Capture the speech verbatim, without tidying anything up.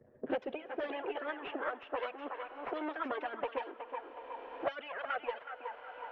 Präsident seinem iranischen Anschlägen zum Ramadan beginnt. Saudi-Arabien.